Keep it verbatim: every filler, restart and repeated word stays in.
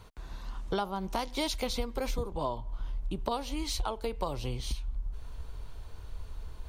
L'avantatge és que sempre surt bo, hi posis el que hi posis.